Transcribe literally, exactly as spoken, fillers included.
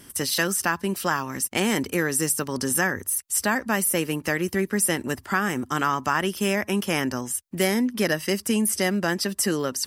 to show-stopping flowers and irresistible desserts. Start by saving thirty-three percent with Prime on all body care and candles. Then get a fifteen-stem bunch of tulips